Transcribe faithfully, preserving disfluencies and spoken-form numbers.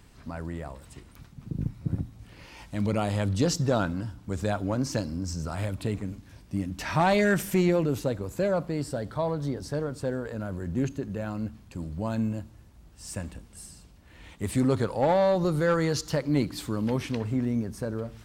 my reality. Right? And what I have just done with that one sentence is I have taken the entire field of psychotherapy, psychology, et cetera, et cetera, and I've reduced it down to one sentence. If you look at all the various techniques for emotional healing, et cetera,